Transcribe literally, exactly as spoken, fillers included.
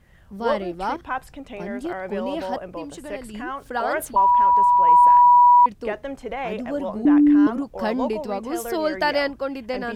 Woven Tree Pops containers are available in both a six count or a twelve count display set. Get them today at Wilton dot com or local retailer near you.